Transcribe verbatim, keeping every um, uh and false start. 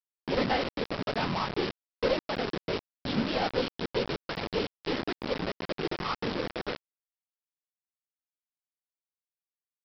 இரண்டாயிரத்தி ஒன்பதாம் ஆண்டு திரைப்படத்துறை இந்தியாவில்